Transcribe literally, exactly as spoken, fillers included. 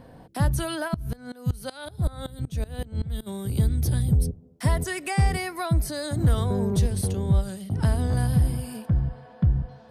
Had to love and lose a hundred million times. Had to get it wrong to know just what I like.